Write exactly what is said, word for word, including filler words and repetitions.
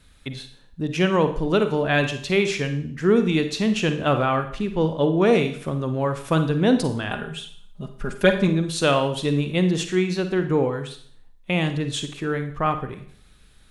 The general political agitation drew the attention of our people away from the more fundamental matters of perfecting themselves in the industries at their doors and in securing property.